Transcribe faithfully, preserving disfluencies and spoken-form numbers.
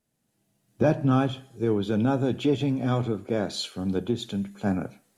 That night there was another jetting out of gas from the distant planet.